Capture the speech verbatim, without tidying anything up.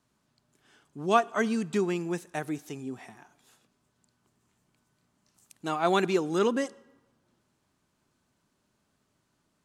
What are you doing with everything you have? Now, I want to be a little bit